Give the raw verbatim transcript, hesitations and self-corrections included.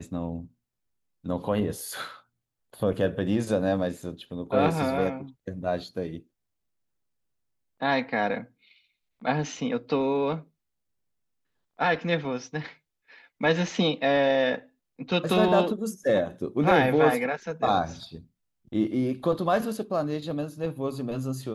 não, não conheço. Tu falou que é brisa, né? Mas eu, tipo, não conheço os verbos de Aham. verdade daí. Ai, cara. Mas assim, eu tô. Ai, que nervoso, né? Mas assim, é. Tu, Mas vai dar tu... tudo certo. O Vai, vai, nervoso faz graças a Deus. parte. E, e quanto mais você planeja, menos nervoso e menos ansioso